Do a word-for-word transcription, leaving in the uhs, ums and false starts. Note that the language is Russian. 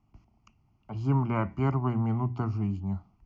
земля первая минута жизни